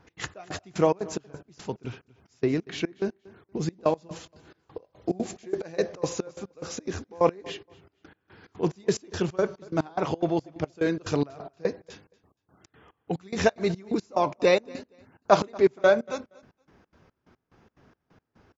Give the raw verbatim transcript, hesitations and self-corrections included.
Ich denke, die Frau hat sich etwas von der Seele geschrieben, wo sie das aufgeschrieben hat, dass es öffentlich sichtbar ist. Und sie ist sicher von etwas hergekommen, was sie persönlich erlebt hat. Und gleich hat mich die Aussage dann ein bisschen befremdet.